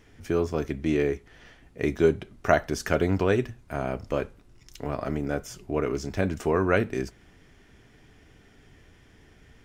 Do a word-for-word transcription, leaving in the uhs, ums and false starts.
feels like it'd be a, a good practice cutting blade, uh, but, well, I mean, that's what it was intended for, right? Is